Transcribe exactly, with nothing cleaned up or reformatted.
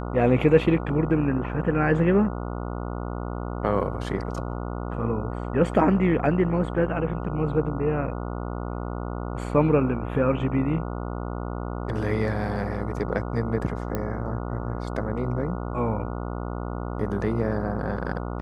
يعني كده اشيل الكيبورد من الحاجات اللي انا عايز اجيبها. اه شيله طبعا. خلاص يا اسطى، عندي عندي الماوس باد. عارف انت الماوس باد اللي هي السمرة اللي فيها ار جي بي دي؟ اللي هي بتبقى اتنين متر في تمانين باين. اه اللي هي